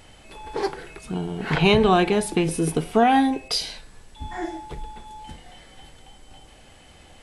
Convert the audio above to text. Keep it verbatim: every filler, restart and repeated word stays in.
So the handle, I guess, faces the front.